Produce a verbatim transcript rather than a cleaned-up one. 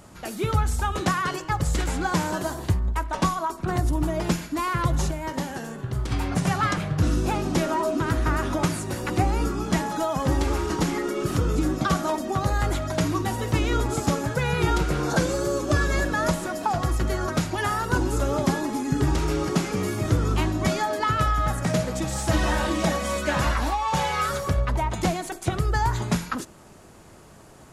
Now you are somebody else's love. After all our plans were made, now shattered. Still I can't get off my high horse. I can't let go. You are the one who makes me feel so real. Ooh, what am I supposed to do when I'm uptold you and realize that you're somebody else's guy? Hey, that day in September.